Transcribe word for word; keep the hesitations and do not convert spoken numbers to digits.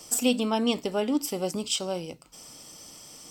В последний момент эволюции возник человек.